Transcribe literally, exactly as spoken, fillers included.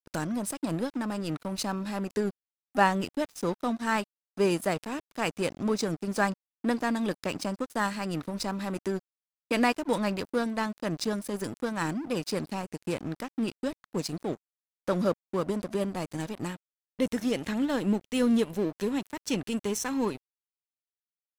toán ngân sách nhà nước năm hai nghìn không trăm hai mươi tư và nghị quyết số không hai về giải pháp cải thiện môi trường kinh doanh, nâng cao năng lực cạnh tranh quốc gia hai nghìn không trăm hai mươi tư. Hiện nay các bộ ngành địa phương đang khẩn trương xây dựng phương án để triển khai thực hiện các nghị quyết của chính phủ. Tổng hợp của biên tập viên Đài Tiếng nói Việt Nam. Để thực hiện thắng lợi mục tiêu nhiệm vụ kế hoạch phát triển kinh tế xã hội